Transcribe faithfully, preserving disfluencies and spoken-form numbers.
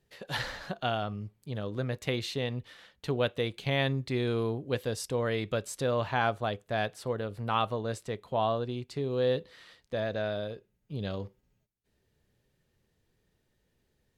um, you know, limitation to what they can do with a story, but still have like that sort of novelistic quality to it that, uh, you know,